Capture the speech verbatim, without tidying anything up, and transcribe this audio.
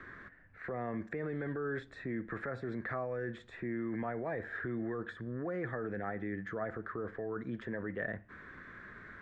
from family members to professors in college to my wife, who works way harder than I do to drive her career forward each and every day.